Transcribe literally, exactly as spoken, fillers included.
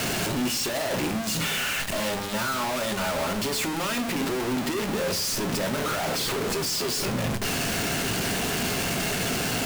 he said. He's, and now, and I want to just remind people who did this, the Democrats put this system in.